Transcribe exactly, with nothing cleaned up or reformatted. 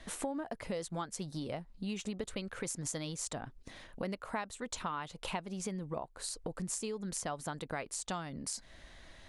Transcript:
Former occurs once a year, usually between Christmas and Easter, when the crabs retire to cavities in the rocks or conceal themselves under great stones.